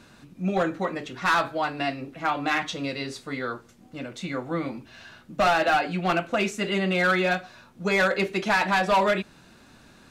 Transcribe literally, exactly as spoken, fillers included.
more important that you have one than how matching it is for your, you know, to your room. But uh, you want to place it in an area where if the cat has already